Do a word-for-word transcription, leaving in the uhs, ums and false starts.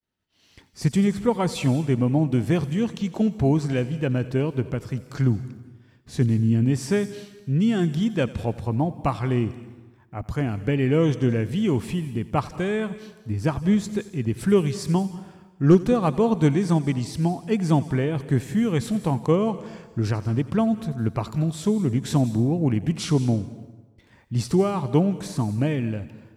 C'est une exploration des moments de verdure qui composent la vie d'amateur de Patrick Cloux. Ce n'est ni un essai, ni un guide à proprement parler. Après un bel éloge de la vie au fil des parterres, des arbustes et des fleurissements, l'auteur aborde les embellissements exemplaires que furent et sont encore le Jardin des Plantes, le Parc Monceau, le Luxembourg ou les Buttes Chaumont. L'histoire donc s'en mêle.